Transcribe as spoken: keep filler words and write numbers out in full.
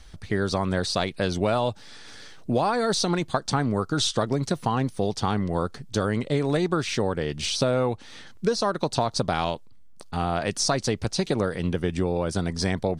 appears on their site as well. Why are so many part-time workers struggling to find full-time work during a labor shortage? So this article talks about, uh, it cites a particular individual as an example,